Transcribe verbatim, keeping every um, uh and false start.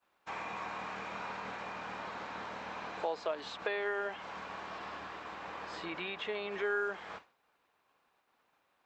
Full size spare, C D changer,